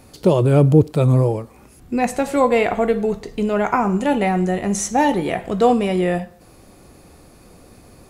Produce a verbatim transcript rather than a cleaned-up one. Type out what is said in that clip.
staden. Jag har bott där några år. Nästa fråga är, har du bott i några andra länder än Sverige? Och de är ju...